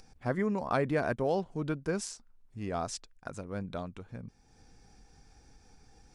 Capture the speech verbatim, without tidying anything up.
"Have you no idea at all who did this?" he asked as I went down to him.